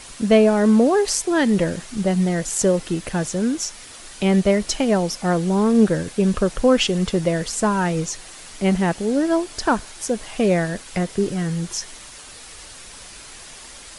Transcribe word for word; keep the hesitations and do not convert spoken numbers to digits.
They are more slender than their silky cousins, and their tails are longer in proportion to their size and have little tufts of hair at the ends.